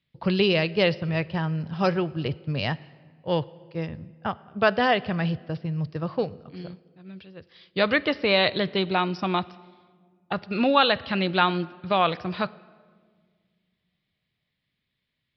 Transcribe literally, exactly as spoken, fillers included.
kollegor som jag kan ha roligt med. Och ja, bara där kan man hitta sin motivation också. Mm, ja, men precis. Jag brukar se lite ibland som att, att målet kan ibland vara liksom högt.